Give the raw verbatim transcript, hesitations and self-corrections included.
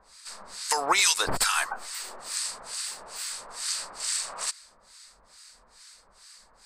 For real this time.